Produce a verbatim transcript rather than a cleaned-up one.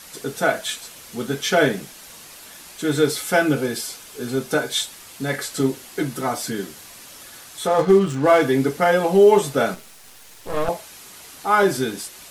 attached with a chain, just as Fenris is attached next to Yggdrasil. So who's riding the pale horse then? Well, Isis,